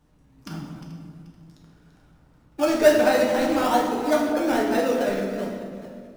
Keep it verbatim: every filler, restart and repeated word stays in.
我哋近排睇馬係福音，今日係睇到第五度。